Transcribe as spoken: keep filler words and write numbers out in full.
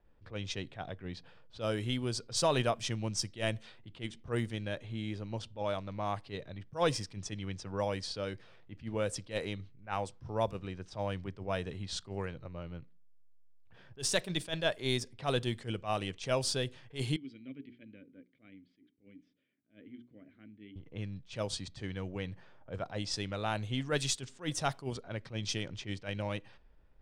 clean sheet categories. So he was a solid option once again. He keeps proving that he is a must-buy on the market, and his price is continuing to rise. So if you were to get him, now's probably the time with the way that he's scoring at the moment. The second defender is Kalidou Koulibaly of Chelsea. He, he was another defender that claimed six points. Uh, he was quite handy in Chelsea's two nil win over A C Milan. He registered three tackles and a clean sheet on Tuesday night.